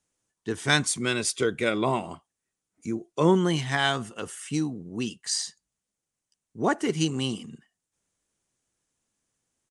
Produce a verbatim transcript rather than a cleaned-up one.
Defense Minister Galland, you only have a few weeks. What did he mean?